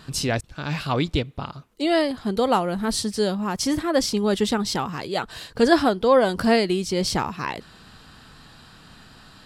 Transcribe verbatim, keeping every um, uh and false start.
起来还好一点吧。因为很多老人他失智的话，其实他的行为就像小孩一样，可是很多人可以理解小孩。